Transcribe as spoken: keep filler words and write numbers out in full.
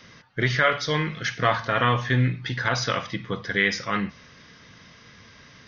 Richardson sprach daraufhin Picasso auf die Porträts an.